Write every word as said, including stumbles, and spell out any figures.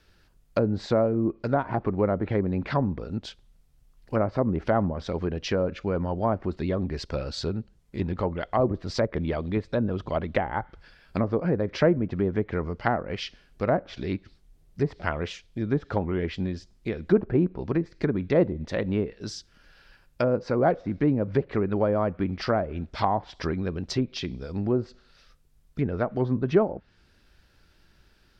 And so, and that happened when I became an incumbent, when I suddenly found myself in a church where my wife was the youngest person in the congregation. I was the second youngest, then there was quite a gap. And I thought, hey, they've trained me to be a vicar of a parish, but actually this parish, this congregation is, you know, good people, but it's going to be dead in ten years. Uh, so actually being a vicar in the way I'd been trained, pastoring them and teaching them was, you know, that wasn't the job.